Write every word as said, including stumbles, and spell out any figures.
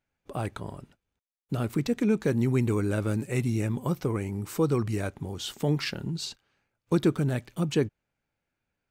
icon. Now, if we take a look at New Window eleven A D M authoring for Dolby Atmos functions, AutoConnect object